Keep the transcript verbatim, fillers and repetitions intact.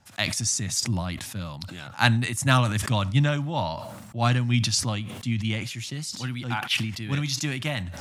Exorcist light film, yeah. and it's now like they've gone, you know what? Why don't we just like do The Exorcist? Why do we like, actually do? Why it? don't we just do it again?